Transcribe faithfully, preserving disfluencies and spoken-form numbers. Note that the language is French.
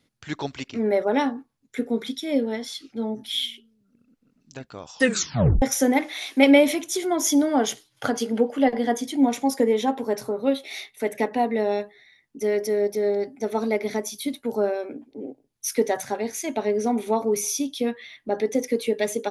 Plus compliqué. Mais voilà, plus compliqué, ouais. Donc, d'accord. C'est personnel. Mais, mais effectivement, sinon, je pratique beaucoup la gratitude. Moi, je pense que déjà, pour être heureux, il faut être capable euh, de, de, de, d'avoir la gratitude pour euh, ce que tu as traversé. Par exemple, voir aussi que bah, peut-être que tu es passé par